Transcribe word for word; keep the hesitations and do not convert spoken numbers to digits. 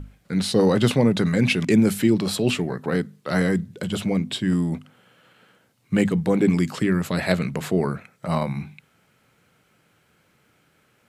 And so I just wanted to mention, in the field of social work, right, I, I just want to make abundantly clear, if I haven't before, um,